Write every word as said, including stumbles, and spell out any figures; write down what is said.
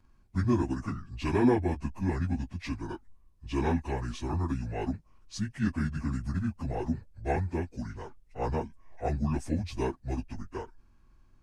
பின்னர் அவர்கள் ஜலாலாபாத்துக்கு அணிவகுத்துச் சென்றனர். ஜலால் கானை சரணடையுமாறும் சீக்கிய கைதிகளை விடுவிக்குமாறும் பாந்தா கூறினார். ஆனால் அங்குள்ள பௌஜ்தார் மறுத்துவிட்டார்.